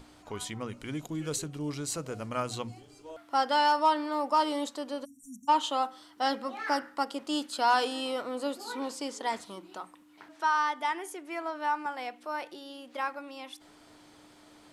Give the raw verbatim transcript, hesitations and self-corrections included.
koji su imali priliku i da se druže sa Deda Mrazom. Pa da, ja volim Novu godinu što je Deda došao zbog paketića i zašto smo svi srećni tako. Pa danas je bilo veoma lepo i drago mi je što